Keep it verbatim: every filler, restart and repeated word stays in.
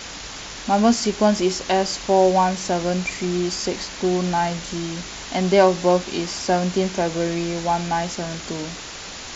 Number sequence is S four one seven three six two nine G and date of birth is seventeen February one nine seven two.